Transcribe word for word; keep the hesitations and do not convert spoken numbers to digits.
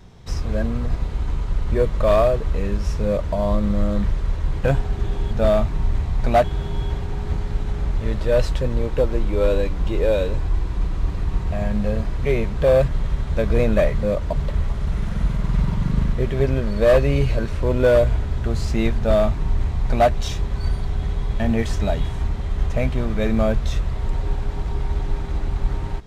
When your car is uh, on uh, the clutch, you just neutral your gear and uh, hit uh, the green light. Uh, it will very helpful uh, to save the clutch and its life. Thank you very much.